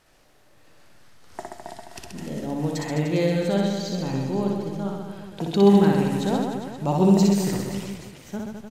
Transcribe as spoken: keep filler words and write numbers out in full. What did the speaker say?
네, 너무 잘게 써주지 말고 이렇게 해서 도톰하게, 그죠? 먹음직스럽게.